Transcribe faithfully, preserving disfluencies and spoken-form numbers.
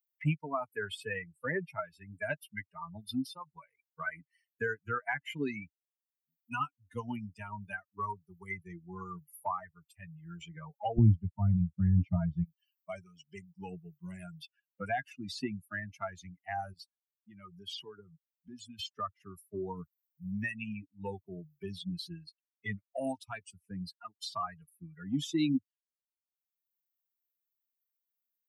people out there saying franchising, that's McDonald's and Subway, right? They're they're actually not going down that road the way they were five or ten years ago, always defining franchising by those big global brands, but actually seeing franchising as, you know, this sort of business structure for many local businesses in all types of things outside of food. Are you seeing